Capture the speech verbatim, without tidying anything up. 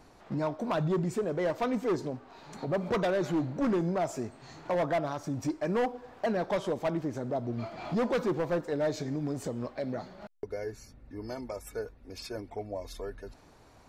nyankoma de bi se na be ya funny face no obebo dare so gu na nim ase e wo Ghana hasinti eno e na ekoso funny face abrabo mu ye kwete Prophet Elisha inu mu nsem no emra. Guys, you remember say me share nkomo asori